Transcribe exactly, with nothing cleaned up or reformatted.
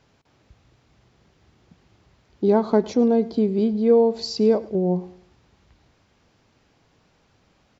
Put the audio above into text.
я хочу найти видео все о